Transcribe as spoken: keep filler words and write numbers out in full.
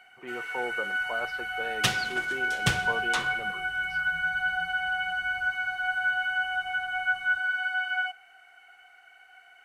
beautiful than a plastic bag swooping and floating in a breeze.